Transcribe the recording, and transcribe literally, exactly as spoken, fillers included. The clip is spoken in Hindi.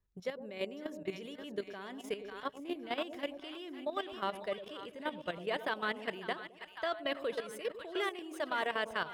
जब मैंने उस बिजली की दुकान से अपने नए घर के लिए मोल भाव करके इतना बढ़िया सामान खरीदा, तब मैं खुशी से फूला नहीं समा रहा था।